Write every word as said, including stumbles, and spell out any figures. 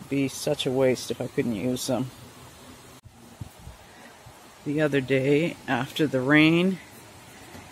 It'd be such a waste if I couldn't use them. The other day, after the rain,